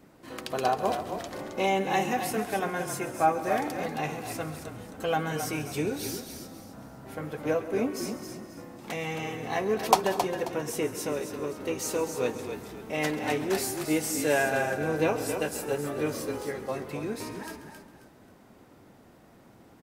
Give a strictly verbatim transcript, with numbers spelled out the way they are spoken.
palabok. And I have some calamansi powder, and I have some calamansi juice from the Philippines. And I will put that in the pancit so it will taste so good. And I use these uh, noodles, that's the noodles that you're going to use.